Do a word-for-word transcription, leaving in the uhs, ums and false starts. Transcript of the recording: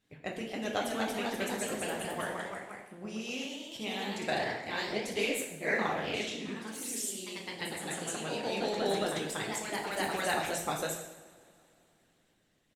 and thinking that that's going to make the business open up more. We can do better. And in today's very modern age, you have to see and connect with someone multiple times for that process.